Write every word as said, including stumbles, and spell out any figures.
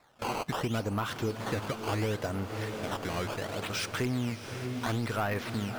das immer gemacht wird, ist ja für alle dann das Gleiche. Also springen, angreifen,